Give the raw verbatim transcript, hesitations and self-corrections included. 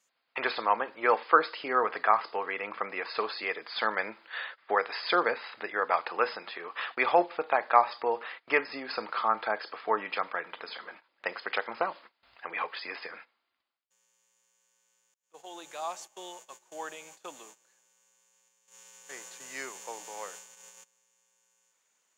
In just a moment, you'll first hear with a gospel reading from the associated sermon for the service that you're about to listen to. We hope that that gospel gives you some context before you jump right into the sermon. Thanks for checking us out, and we hope to see you soon. The Holy Gospel according to Luke. Praise to you, O Lord.